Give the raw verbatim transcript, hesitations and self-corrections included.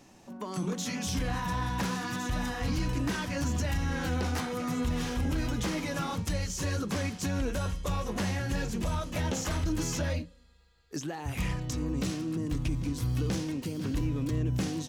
But you try, you can knock us down. We'll be drinking all day, celebrate, turn it up all the way. And as we all got something to say, it's like ten a m and the kick is flowing. Can't believe I'm in a friend's